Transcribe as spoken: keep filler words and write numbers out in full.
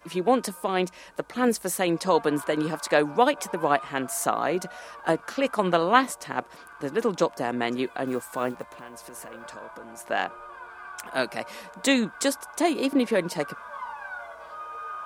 If you want to find the plans for Saint Albans, then you have to go right to the right-hand side, uh, click on the last tab, the little drop-down menu, and you'll find the plans for Saint Albans there. OK, do just take, even if you only take a